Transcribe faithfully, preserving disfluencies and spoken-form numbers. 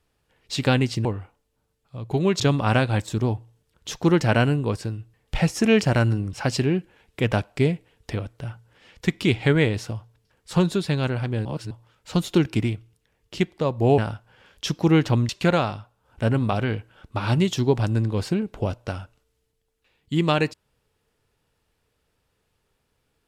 시간이 지나고 공을 점 알아갈수록 축구를 잘하는 것은 패스를 잘하는 사실을 깨닫게 되었다. 특히 해외에서 선수 생활을 하면서 선수들끼리 keep the ball나 축구를 점지켜라 라는 말을 많이 주고받는 것을 보았다. 이 말의